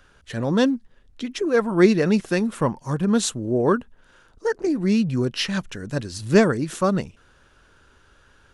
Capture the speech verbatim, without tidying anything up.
Gentlemen, did you ever read anything from Artemus Ward? Let me read you a chapter that is very funny.